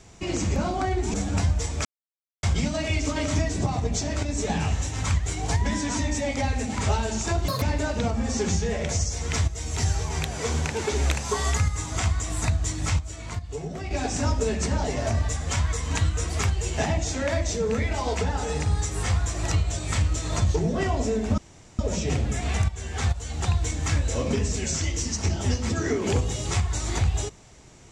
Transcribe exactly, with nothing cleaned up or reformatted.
He's going. You ladies like fist popping. Check this out. Mister Six ain't got uh, something got nothing on Mister Six. We got something to tell you. Extra, extra, read all about it. Wheels in motion. Oh, Mister Six is coming through.